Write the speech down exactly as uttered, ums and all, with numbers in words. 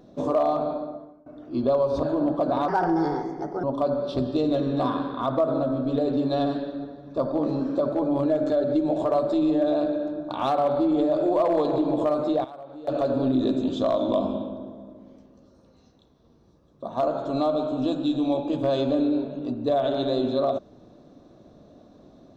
أخرى إذا وصلنا قد عبرنا نكون وقد شدينا النع عبرنا ببلادنا تكون تكون هناك ديمقراطية عربية وأول ديمقراطية عربية قد ولدت إن شاء الله. فحركة النهضة تجدد موقفها إذن الداعي إلى إجراء